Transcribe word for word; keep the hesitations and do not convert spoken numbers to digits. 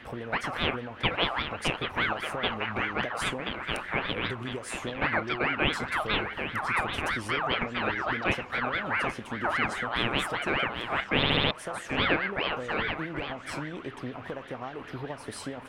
problématiques réglementaires. Donc ça peut prendre la forme d'actions, d'obligations, de lots, de titres, de titres titrisés, voire même des matières premières. Donc ça c'est une définition qui est statique. Donc ça sous l'angle, une garantie est en collatéral est toujours associée en